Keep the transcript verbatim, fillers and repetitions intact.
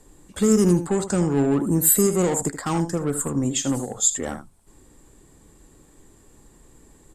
played an important role in favor of the Counter-Reformation of Austria.